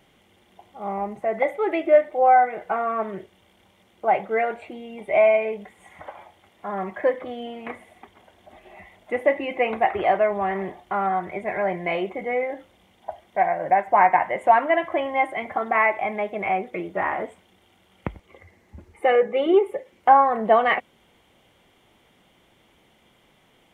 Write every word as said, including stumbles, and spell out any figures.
Um, so this would be good for um, like grilled cheese, eggs, um, cookies, just a few things that the other one um, isn't really made to do. So that's why I got this. So I'm going to clean this and come back and make an egg for you guys. So these um, don't actually